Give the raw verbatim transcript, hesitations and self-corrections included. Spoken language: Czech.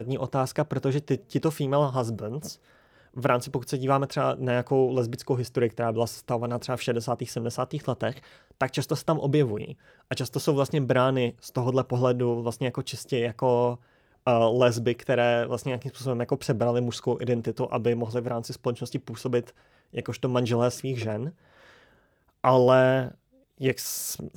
otázka, protože ty, tito female husbands v rámci, pokud se díváme třeba na nějakou lesbickou historii, která byla sestavovaná třeba v šedesátých sedmdesátých letech, tak často se tam objevují. A často jsou vlastně brány z tohohle pohledu vlastně jako čistě jako uh, lesby, které vlastně nějakým způsobem jako přebraly mužskou identitu, aby mohly v rámci společnosti působit jakožto manželé svých žen. Ale jak